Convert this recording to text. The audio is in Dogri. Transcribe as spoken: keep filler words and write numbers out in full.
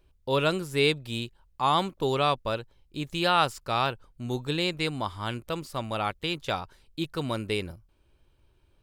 औरंगज़ेब गी आमतौरा पर इतिहासकार मुगलें दे महानतम सम्राटें चा इक मनदे न।